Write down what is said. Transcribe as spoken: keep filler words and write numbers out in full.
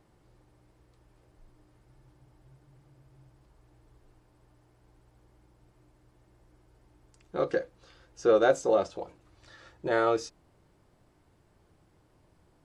Okay, so that's the last one. Now,